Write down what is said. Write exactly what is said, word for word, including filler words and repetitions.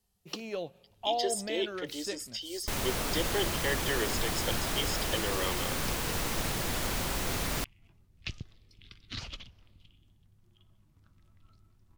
heal all Each estate manner produces of sickness. Teas with different characteristics of taste and aroma.